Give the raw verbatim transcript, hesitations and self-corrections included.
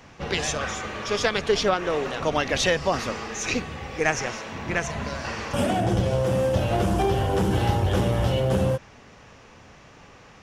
pesos. Yo ya me estoy llevando una. Como el caché de sponsor. Sí, gracias. Gracias.